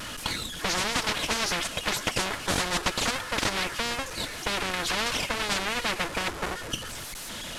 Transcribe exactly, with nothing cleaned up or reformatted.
Besondere Vorsicht ist bei einer akuten Allergie gegen solche Niedergeburten.